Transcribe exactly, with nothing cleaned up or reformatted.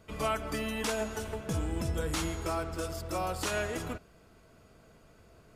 बाटी दूध दही का चस्का से एक